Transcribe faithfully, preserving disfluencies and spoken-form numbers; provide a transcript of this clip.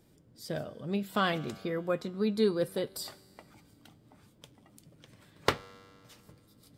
So let me find it here. What did we do with it?